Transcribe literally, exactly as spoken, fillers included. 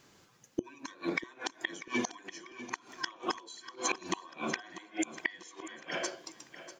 Un tancat és un conjunt que el seu complementari és obert.